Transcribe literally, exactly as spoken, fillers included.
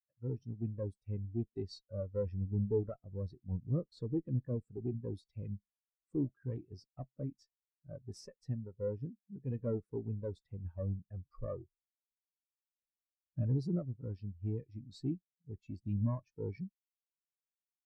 version of Windows ten with this uh, version of WinBuilder, otherwise it won't work. So we're going to go for the Windows ten Full Creators Update, uh, the September version. We're going to go for Windows ten Home and Pro. Now there is another version here, as you can see, which is the March version.